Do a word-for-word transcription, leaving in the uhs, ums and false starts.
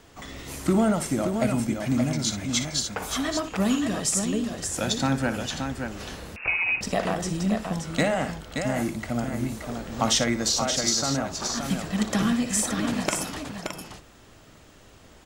If we weren't off the yacht, everyone would be pinning medals on each chest. I let my brain go to sleep. First time for everyone. First time for everyone. To get back to uniform. Yeah, yeah, you can come out with me. I'll show you the sights of Sun Hill. I think I'm going to die of excitement.